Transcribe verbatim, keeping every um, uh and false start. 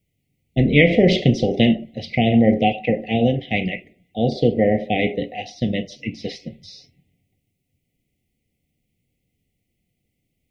An Air Force consultant, astronomer Doctor Allen Hynek, also verified the estimate's existence.